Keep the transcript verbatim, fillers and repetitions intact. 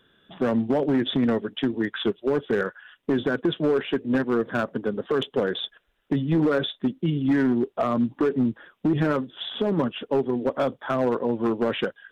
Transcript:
from what we have seen over two weeks of warfare, is that this war should never have happened in the first place. The U S, the E U, um, Britain, we have so much over uh, power over Russia.